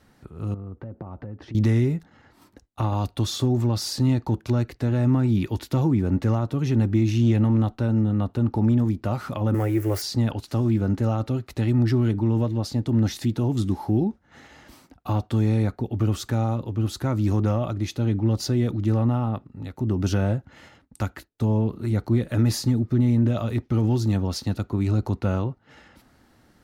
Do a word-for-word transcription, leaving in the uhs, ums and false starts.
té páté třídy. A to jsou vlastně kotle, které mají odtahový ventilátor, že neběží jenom na ten, na ten komínový tah, ale mají vlastně odtahový ventilátor, který můžou regulovat vlastně to množství toho vzduchu. A to je jako obrovská, obrovská výhoda. A když ta regulace je udělaná jako dobře, tak to jako je emisně úplně jinde a i provozně vlastně takovýhle kotel.